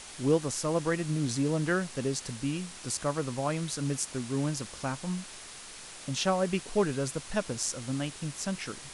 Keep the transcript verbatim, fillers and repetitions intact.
Will the celebrated New Zealander that is to be discover the volumes amidst the ruins of Clapham? And shall I be quoted as the Pepys of the nineteenth century?